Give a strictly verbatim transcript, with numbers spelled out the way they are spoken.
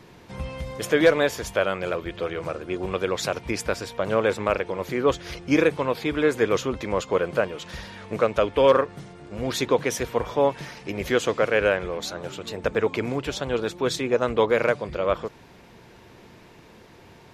Este viernes estará en el Auditorio Mar de Vigo uno de los artistas españoles más reconocidos y reconocibles de los últimos cuarenta años. Un cantautor, músico que se forjó, inició su carrera en los años ochenta, pero que muchos años después sigue dando guerra con trabajos